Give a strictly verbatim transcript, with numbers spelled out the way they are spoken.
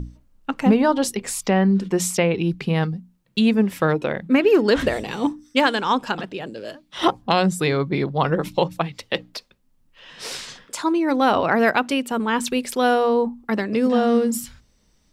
Okay. Maybe I'll just extend the stay at E P M even further. Maybe you live there now. Yeah, then I'll come at the end of it. Honestly, it would be wonderful if I did. Tell me your low. Are there updates on last week's low? Are there new no. lows?